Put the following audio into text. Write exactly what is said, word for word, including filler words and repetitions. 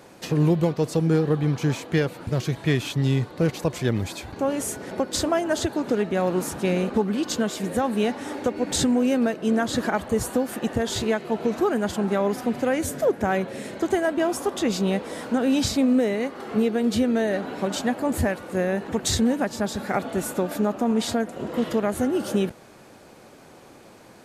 Lubią to, co my robimy, czyli śpiew naszych pieśni. To jest ta przyjemność. To jest podtrzymanie naszej kultury białoruskiej. Publiczność, widzowie, to podtrzymujemy i naszych artystów, i też jako kulturę naszą białoruską, która jest tutaj, tutaj na Białostoczyźnie. No i jeśli my nie będziemy chodzić na koncerty, podtrzymywać naszych artystów, no to myślę, kultura zaniknie.